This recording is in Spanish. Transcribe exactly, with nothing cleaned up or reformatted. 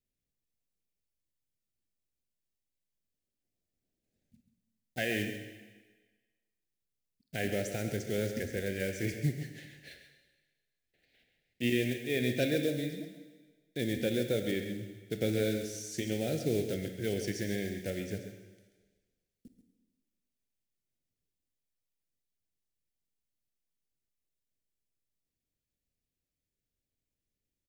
Hay, hay bastantes cosas que hacer allá, sí. ¿Y en, en Italia es lo mismo? ¿En Italia también te pasa así nomás o también o si se necesita visa?